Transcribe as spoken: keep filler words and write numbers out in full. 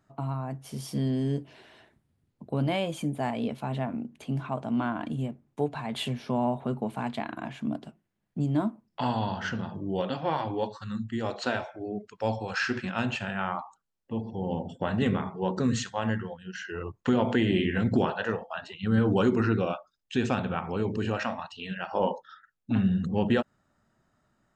啊，其实国内现在也发展挺好的嘛，也不排斥说回国发展啊什么的。你呢？哦，是吗？我的话，我可能比较在乎，包括食品安全呀，包括环境吧。我更喜欢这种就是不要被人管的这种环境，因为我又不是个罪犯，对吧？我又不需要上法庭，然后，嗯，我比较。